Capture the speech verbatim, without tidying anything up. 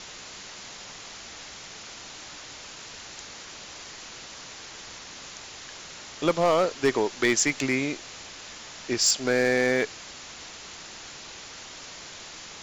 मतलब हाँ देखो बेसिकली इसमें